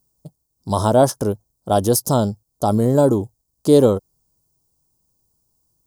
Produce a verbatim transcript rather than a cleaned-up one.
Maharashtra, Rajasthan, Tamil Nadu, Kerala